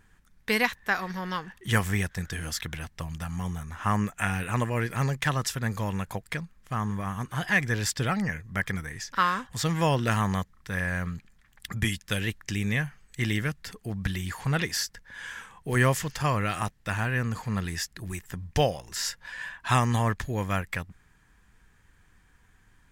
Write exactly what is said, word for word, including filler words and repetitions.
Berätta om honom. Jag vet inte hur jag ska berätta om den mannen. Han, är, han, har, varit, han har kallats för den galna kocken. För han, var, han, han ägde restauranger back in the days. Ja. Och sen valde han att eh, byta riktlinje i livet och bli journalist. Och jag har fått höra att det här är en journalist with balls. Han har påverkat